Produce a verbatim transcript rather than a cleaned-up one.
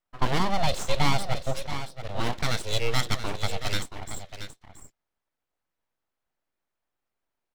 Parlava de les seves virtuts, igual que les llindes de portes i finestres.